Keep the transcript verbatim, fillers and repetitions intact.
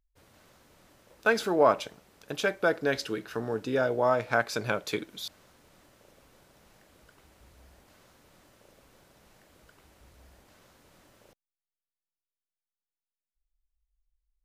Thanks for watching, and check back next week for more D I Y hacks and how-tos.